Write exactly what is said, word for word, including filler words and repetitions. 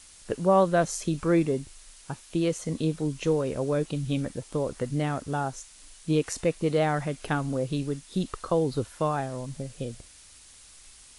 But while thus he brooded, a fierce and evil joy awoke in him at the thought that now at last the expected hour had come where he would heap coals of fire on her head.